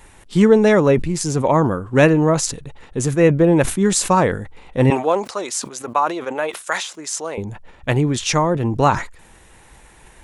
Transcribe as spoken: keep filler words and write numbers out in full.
Here and there lay pieces of armor, red and rusted, as if they had been in a fierce fire, and in one place was the body of a knight freshly slain, and he was charred and black.